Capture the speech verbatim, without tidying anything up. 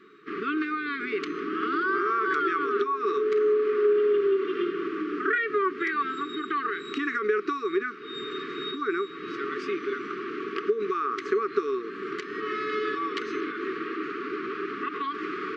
¿Dónde va David? Ah, cambiamos todo. Remolpeo, doctor Torres. ¿Quiere cambiar todo? Mirá. Bueno. Se recicla. Bomba, se va todo.